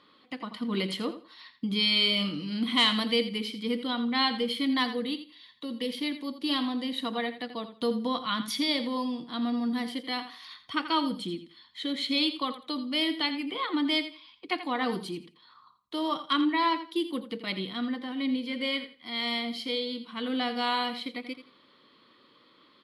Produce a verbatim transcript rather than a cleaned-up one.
একটা কথা বলেছ যে উম হ্যাঁ, আমাদের দেশে যেহেতু আমরা দেশের নাগরিক, তো দেশের প্রতি আমাদের সবার একটা কর্তব্য আছে এবং আমার মনে হয় সেটা থাকা উচিত। সো সেই কর্তব্যের তাগিদে আমাদের এটা করা উচিত। তো আমরা কি করতে পারি? আমরা তাহলে নিজেদের অ্যা সেই ভালো লাগা সেটাকে